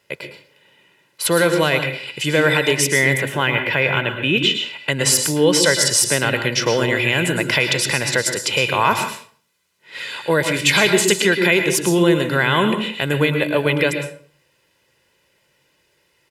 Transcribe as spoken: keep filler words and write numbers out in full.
like, sort of like if you've ever had the experience of flying a kite on a beach and the spool starts to spin out of control in your hands and the kite just kind of starts to take off. Or if you've tried to stick your kite, the spool in the ground, and the wind, a wind gust